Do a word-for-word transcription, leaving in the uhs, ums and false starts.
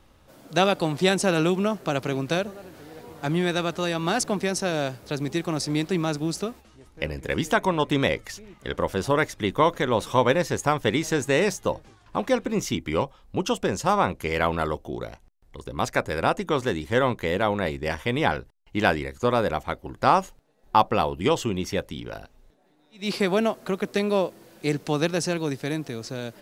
Daba confianza al alumno para preguntar. A mí me daba todavía más confianza transmitir conocimiento y más gusto. En entrevista con Notimex, el profesor explicó que los jóvenes están felices de esto, aunque al principio muchos pensaban que era una locura. Los demás catedráticos le dijeron que era una idea genial y la directora de la facultad aplaudió su iniciativa. Y dije, bueno, creo que tengo el poder de hacer algo diferente, o sea,